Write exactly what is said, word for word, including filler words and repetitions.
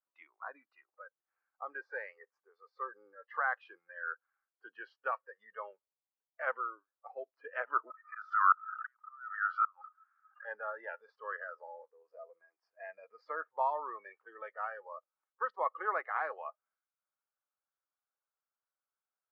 do. I do too, but I'm just saying it's there's a certain attraction there to just stuff that you don't ever hope to ever witness or be part of yourself. And uh, yeah, this story has all of those elements. And uh, the Surf Ballroom in Clear Lake, Iowa. First of all, Clear Lake, Iowa.